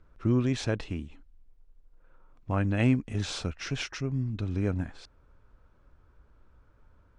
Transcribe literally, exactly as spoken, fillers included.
Truly, said he, my name is Sir Tristram de Lyonesse.